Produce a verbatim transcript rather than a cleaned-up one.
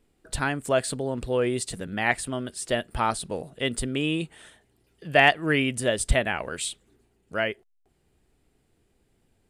time flexible employees to the maximum extent possible. And to me, that reads as ten hours, right?